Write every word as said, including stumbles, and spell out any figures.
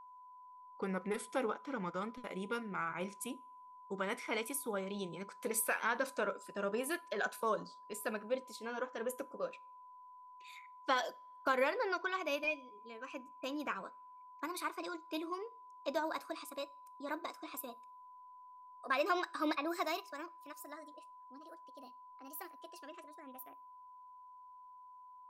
كنا بنفطر وقت رمضان تقريبا مع عيلتي وبنات خالاتي الصغيرين. يعني كنت لسه قاعده في تر... في ترابيزه الاطفال، لسه ما كبرتش ان انا اروح ترابيزه الكبار. فقررنا ان كل واحد هيدعي لواحد تاني دعوه. فانا مش عارفه ليه قلت لهم ادعوا ادخل حسابات، يا رب ادخل حسابات. وبعدين هم هم قالوها دايركت، وانا في نفس اللحظه دي وقفت، وانا ليه قلت كده؟ انا لسه ما اتاكدتش ما بين حسابات وهندسه.